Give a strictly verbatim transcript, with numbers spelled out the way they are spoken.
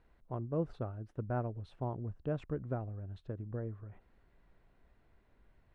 On both sides, the battle was fought with desperate valor and a steady bravery.